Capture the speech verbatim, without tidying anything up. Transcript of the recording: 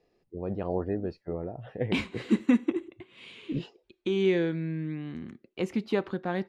On va dire Angers parce que voilà. Et euh, est-ce que tu as préparé